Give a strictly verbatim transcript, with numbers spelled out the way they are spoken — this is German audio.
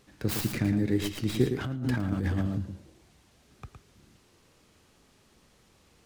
dass sie keine rechtliche Handhabe haben.